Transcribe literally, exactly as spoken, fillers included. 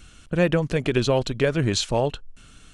But I don't think it is altogether his fault.